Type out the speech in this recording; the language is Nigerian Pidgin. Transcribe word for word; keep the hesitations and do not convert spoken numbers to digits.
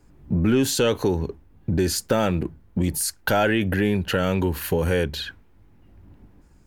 Blue circle dey stand with carry green triangle for head.